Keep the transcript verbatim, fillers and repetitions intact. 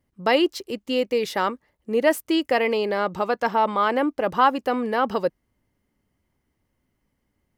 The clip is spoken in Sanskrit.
बैच् इत्येतेषां निरस्तीकरणेन भवतः मानं प्रभावितं न भवति।